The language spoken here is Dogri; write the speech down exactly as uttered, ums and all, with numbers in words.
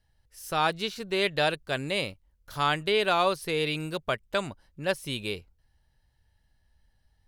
साजिश दे डर कन्नै खांडे राव सेरिंगपट्टम नस्सी गे।